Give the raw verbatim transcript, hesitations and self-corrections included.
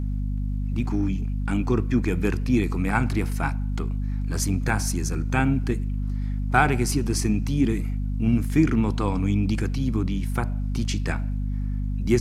di cui, ancor più che avvertire come altri ha fatto la sintassi esaltante, pare che sia da sentire un fermo tono indicativo di fatticità,